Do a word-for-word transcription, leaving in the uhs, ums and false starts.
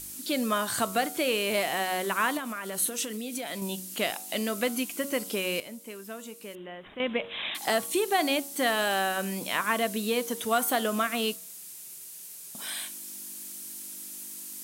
يمكن ما خبرتي العالم على السوشيال ميديا انك انه بدك تتركي انت وزوجك السابق، في بنات عربيات تواصلوا معك